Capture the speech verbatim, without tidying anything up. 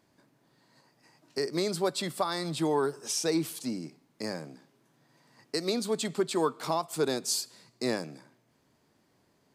It means what you find your safety in. It means what you put your confidence in.